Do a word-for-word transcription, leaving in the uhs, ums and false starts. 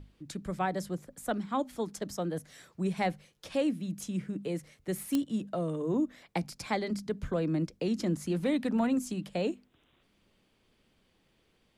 To provide us with some helpful tips on this, we have K V T, who is the C E O at Talent Deployment Agency. A very good morning to you, Kay.